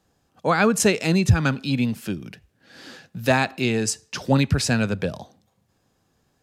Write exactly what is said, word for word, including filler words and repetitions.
Or I would say anytime I'm eating food, that is twenty percent of the bill.